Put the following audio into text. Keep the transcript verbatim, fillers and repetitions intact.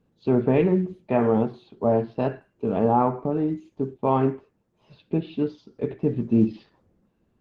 Surveillance cameras were set to allow police to find suspicious activities.